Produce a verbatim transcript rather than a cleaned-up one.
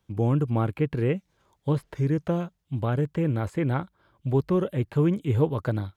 Bond market ᱨᱮ ᱚᱥᱛᱷᱤᱨᱚᱛᱟ ᱵᱟᱨᱮᱛᱮ ᱱᱟᱥᱮᱱᱟᱜ ᱵᱚᱛᱚᱨ ᱟᱹᱭᱠᱟᱹᱣᱤᱧ ᱮᱦᱚᱵ ᱟᱠᱟᱱᱟ ᱾